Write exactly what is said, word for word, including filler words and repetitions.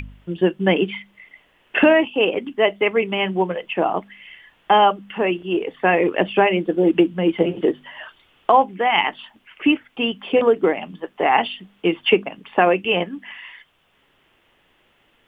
of meat per head, that's every man, woman and child, um, per year. So Australians are very big meat eaters. Of that, fifty kilograms of that is chicken. So again,